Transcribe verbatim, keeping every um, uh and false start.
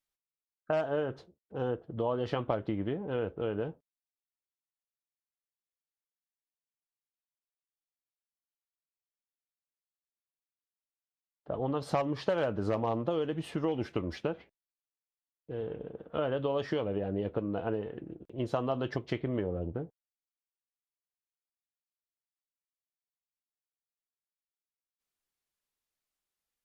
Ha, evet. Evet. Doğal Yaşam Parkı gibi. Evet, öyle. Tamam, onları salmışlar herhalde zamanında. Öyle bir sürü oluşturmuşlar. Ee, öyle dolaşıyorlar yani yakında. Hani insanlar da çok çekinmiyorlardı.